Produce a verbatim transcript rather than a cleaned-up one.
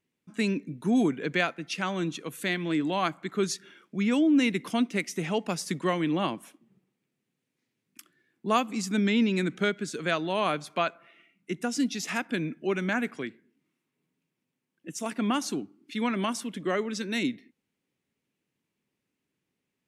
something good about the challenge of family life, because we all need a context to help us to grow in love. Love is the meaning and the purpose of our lives, but it doesn't just happen automatically. It's like a muscle. If you want a muscle to grow, what does it need?